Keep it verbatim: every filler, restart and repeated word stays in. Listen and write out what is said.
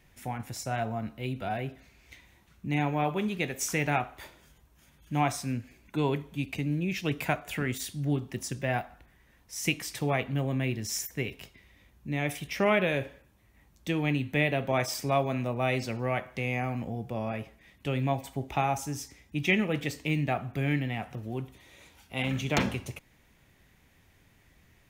find for sale on eBay. Now, uh, when you get it set up nice and good, you can usually cut through wood that's about six to eight millimeters thick. Now, if you try to do any better by slowing the laser right down or by doing multiple passes, you generally just end up burning out the wood and you don't get to